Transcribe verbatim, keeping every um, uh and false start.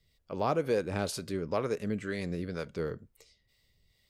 a lot of it has to do, a lot of the imagery and the, even the, the